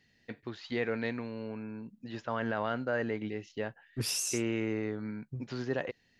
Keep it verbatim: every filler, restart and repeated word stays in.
me pusieron en un, yo estaba en la banda de la iglesia, Ush, eh, entonces era